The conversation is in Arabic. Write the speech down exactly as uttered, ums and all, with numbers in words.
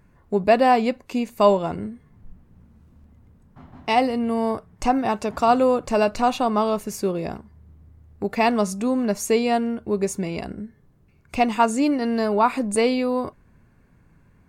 وبدأ يبكي فورا. قال إنه تم اعتقاله ثلاثة عشر مرة في سوريا، وكان مصدوم نفسيا وجسميا. كان حزين إن واحد زيه